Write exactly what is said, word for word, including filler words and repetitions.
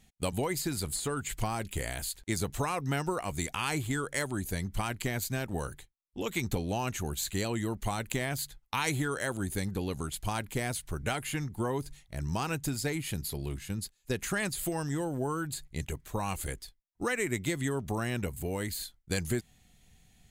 The Voices of Search podcast is a proud member of the I Hear Everything podcast network. Looking to launch or scale your podcast? I Hear Everything delivers podcast production, growth, and monetization solutions that transform your words into profit. Ready to give your brand a voice? Then visit